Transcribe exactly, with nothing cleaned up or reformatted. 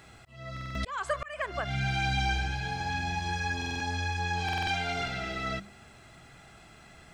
क्या असर पड़ेगा इन पर?